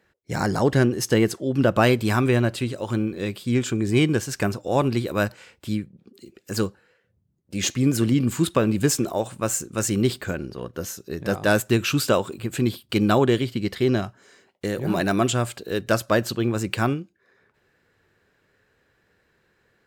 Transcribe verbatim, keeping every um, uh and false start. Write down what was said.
Ja, Lautern ist da jetzt oben dabei. Die haben wir ja natürlich auch in äh, Kiel schon gesehen. Das ist ganz ordentlich, aber die, also die spielen soliden Fußball und die wissen auch, was was sie nicht können. So, das, äh, ja. da, da ist Dirk Schuster auch, finde ich, genau der richtige Trainer, äh, um ja. einer Mannschaft äh, das beizubringen, was sie kann.